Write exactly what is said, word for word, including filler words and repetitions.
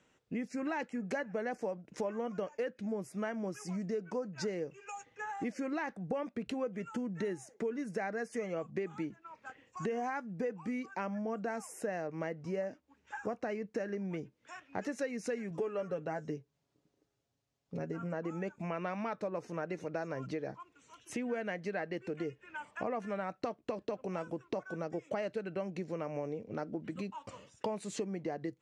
If you like, you get belle for for London eight months, nine months, you dey go jail. If you like, born pikin will be two days. Police they arrest you and your baby. They have baby and mother cell, my dear. What are you telling me? I just say you say you go London that day. Now they, now they make man. I'm mad all of una day for that Nigeria. See where Nigeria day today. All of una talk, talk, talk. Una go talk. Una go quiet. They don't give una money. Una go begin on social media. They